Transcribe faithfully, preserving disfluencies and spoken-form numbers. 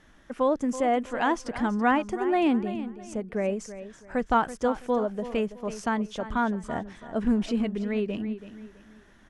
Fulton said for us to come right to the landing, said Grace, her thoughts still full of the faithful Sancho Panza, of whom she had been reading.